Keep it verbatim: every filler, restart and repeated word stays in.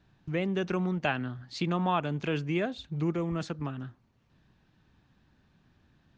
Vent de tramuntana, si no mor en tres dies, dura una setmana.